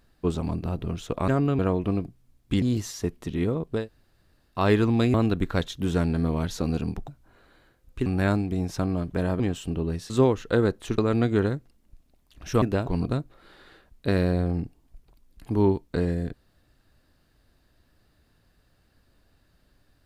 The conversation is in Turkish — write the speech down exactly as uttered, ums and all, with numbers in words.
o zaman daha doğrusu anlamlı olduğunu bilgi hissettiriyor ve ayrılmayı da birkaç düzenleme var sanırım bu. Planlayan bir insanla beraber oynuyorsun dolayısıyla. Zor. Evet, Türklerine göre şu anda konuda e, bu e,